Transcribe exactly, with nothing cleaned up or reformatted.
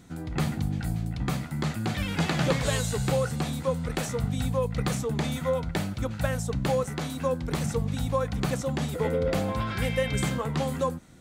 Io penso positivo perché son vivo, perché son vivo. Io penso positivo perché son vivo e finché son vivo niente e nessuno al mondo